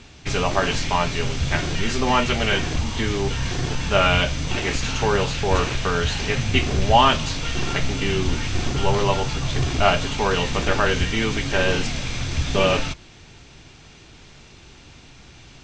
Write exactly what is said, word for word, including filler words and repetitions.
These are the hardest spawns you'll encounter. These are the ones I'm going to do the, I guess, tutorials for first. If people want, I can do lower level uh, tutorials, but they're harder to do because the